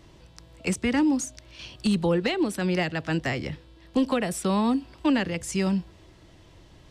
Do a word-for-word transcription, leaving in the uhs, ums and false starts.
Esperamos y volvemos a mirar la pantalla. Un corazón, una reacción.